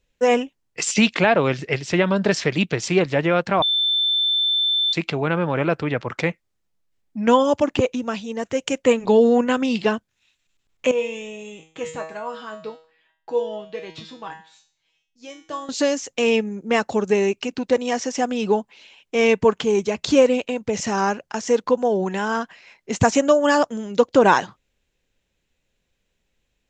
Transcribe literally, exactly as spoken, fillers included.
de él. Sí, claro, él, él se llama Andrés Felipe, sí, él ya lleva trabajo. Sí, qué buena memoria la tuya, ¿por qué? No, porque imagínate que tengo una amiga eh, que está trabajando con derechos humanos. Y entonces em, me acordé de que tú tenías ese amigo eh, porque ella quiere empezar a hacer como una, está haciendo una- un doctorado.